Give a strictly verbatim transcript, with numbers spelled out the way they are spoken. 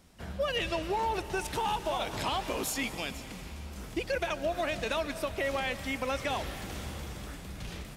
What in the world is this combo? What a combo sequence. He could have had one more hit that would have been so K Y S G, but let's go.